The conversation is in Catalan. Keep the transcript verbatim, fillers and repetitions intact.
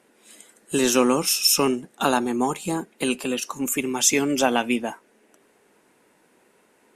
Les olors són a la memòria el que les confirmacions a la vida.